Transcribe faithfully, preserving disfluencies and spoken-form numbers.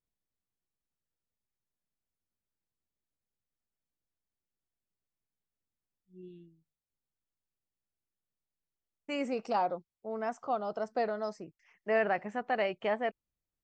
Y sí, sí, claro, unas con otras, pero no, sí, de verdad que esa tarea hay que hacer.